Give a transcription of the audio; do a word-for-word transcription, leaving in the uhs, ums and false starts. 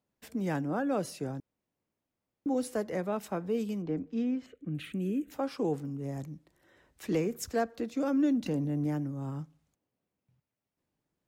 elften Januar losjagen. Muss das ever verwegen dem Eis und Schnee verschoben werden. Vielleicht klappt es ja am neunzehnten Januar.